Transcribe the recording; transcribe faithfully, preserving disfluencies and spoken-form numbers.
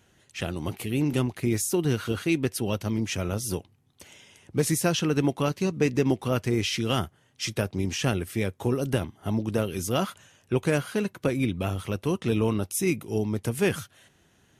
שאנו מכירים גם כיסוד הכרחי בצורת הממשל הזו. בסיסה של הדמוקרטיה בדמוקרטיה ישירה, שיטת ממשל לפיה כל אדם המוגדר אזרח לוקח חלק פעיל בהחלטות ללא נציג או מתווך,